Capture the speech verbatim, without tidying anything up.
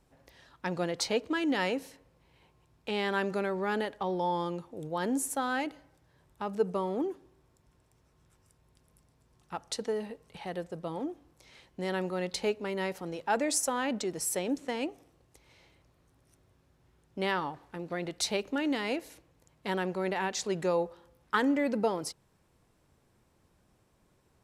I'm going to take my knife and I'm going to run it along one side of the bone, up to the head of the bone. And then I'm going to take my knife on the other side, do the same thing. Now I'm going to take my knife and I'm going to actually go under the bones.